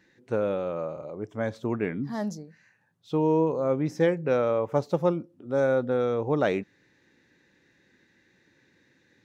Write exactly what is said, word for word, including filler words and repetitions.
uh, with my students. हाँ जी. So uh, we said uh, first of all the the whole idea